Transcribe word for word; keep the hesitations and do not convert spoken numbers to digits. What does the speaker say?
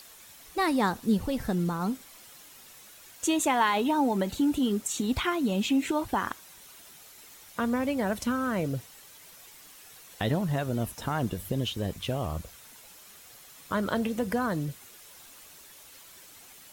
那样你会很忙。接下来让我们听听其他延伸说法。I'm running out of time. I don't have enough time to finish that job. I'm under the gun.